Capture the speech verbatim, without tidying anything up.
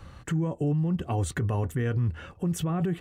Tour um- und ausgebaut werden, und zwar durch